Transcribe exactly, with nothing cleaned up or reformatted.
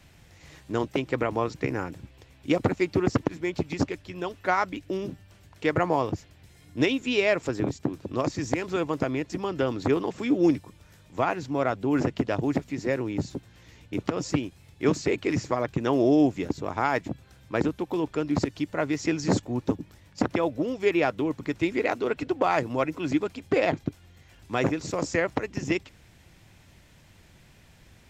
Não tem quebra-molas, não tem nada. E a prefeitura simplesmente diz que aqui não cabe um quebra-molas. Nem vieram fazer o estudo. Nós fizemos o levantamento e mandamos. Eu não fui o único. Vários moradores aqui da rua já fizeram isso. Então, assim, eu sei que eles falam que não ouve a sua rádio, mas eu estou colocando isso aqui para ver se eles escutam. Se tem algum vereador, porque tem vereador aqui do bairro, mora inclusive aqui perto, mas ele só serve para dizer que